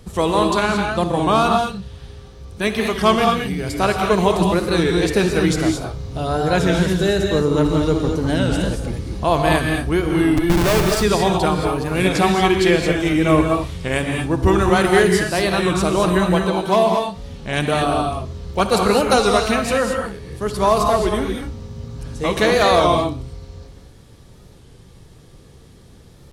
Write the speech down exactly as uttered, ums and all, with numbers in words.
For a long time, Don Román. Thank you for coming y estar aquí con nosotros por entre, esta entrevista. Uh, gracias a ustedes por darnos la oportunidad de estar aquí. Oh man, we, we, we love to see the hometown boys. You know, anytime we get a chance, aquí, you know, and we're proving it right here. Se está llenando el salón here in Guatemala. And uh, ¿cuántas preguntas about cancer? First of all, I'll start with you. Okay. Um,